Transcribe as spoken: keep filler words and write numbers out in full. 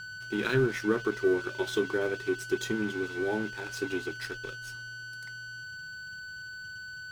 The Irish repertoire also gravitates to tunes with long passages of triplets.